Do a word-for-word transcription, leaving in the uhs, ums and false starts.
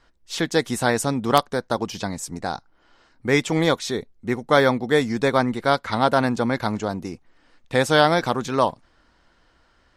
실제 기사에선 누락됐다고 주장했습니다. 메이 총리 역시 미국과 영국의 유대 관계가 강하다는 점을 강조한 뒤 대서양을 가로질러